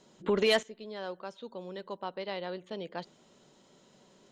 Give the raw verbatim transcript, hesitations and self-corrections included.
Ipurdia zikina daukazu komuneko papera erabiltzen ikasi.